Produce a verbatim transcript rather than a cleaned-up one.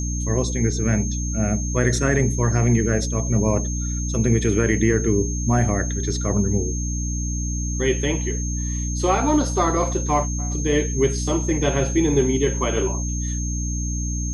for hosting this event. Uh, quite exciting for having you guys talking about something which is very dear to my heart, which is carbon removal. Great, thank you. So I want to start off to talk today with something that has been in the media quite a lot.